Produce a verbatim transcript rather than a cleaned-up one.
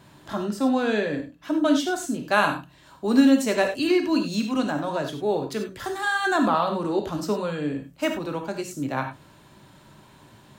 방송을 한번 쉬었으니까 오늘은 제가 일 부, 이 부로 나눠가지고 좀 편안한 마음으로 방송을 해보도록 하겠습니다.